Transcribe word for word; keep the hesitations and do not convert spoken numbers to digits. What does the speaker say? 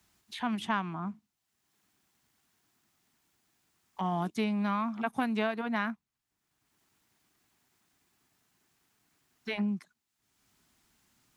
ช่ำๆเหรออ๋อจริงเนาะแล้วคนเยอะด้วยนะจริง